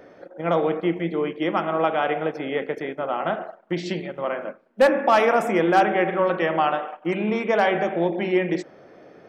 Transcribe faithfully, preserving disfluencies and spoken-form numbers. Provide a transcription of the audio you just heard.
നിങ്ങളുടെ O T P ചോദിക്കുകയും അങ്ങനെയുള്ള കാര്യങ്ങൾ ചെയ്യുകയൊക്കെ ചെയ്യുന്നതാണ് ഫിഷിംഗ് എന്ന് പറയുന്നത്. ദെൻ പൈറസി, എല്ലാവരും കേട്ടിട്ടുള്ള ടേമാണ്. ഇല്ലീഗൽ ആയിട്ട് കോപ്പി ചെയ്യുകയും